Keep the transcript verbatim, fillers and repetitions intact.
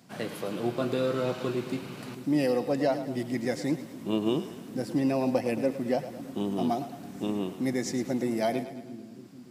Even open politik. Mi Europa ja gigir jasing. Mhm. Das mi na wan beherder kuja. Amang. Mhm. Mi desi fante yari.